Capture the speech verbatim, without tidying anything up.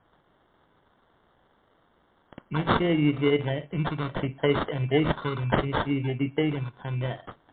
Make sure you verify introductory price and base code in C C will be paid in the Connect.